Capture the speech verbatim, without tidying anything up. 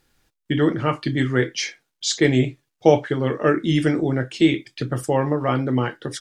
You don't have to be rich, skinny, popular or even own a cape to perform a random act of